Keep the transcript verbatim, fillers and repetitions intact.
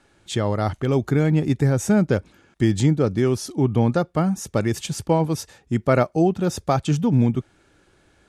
a orar pela Ucrânia e Terra Santa, pedindo a Deus o dom da paz para estes povos e para outras partes do mundo.